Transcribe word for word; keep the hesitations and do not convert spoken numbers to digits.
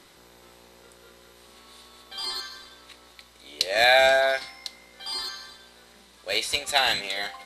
Yeah. Wasting time here.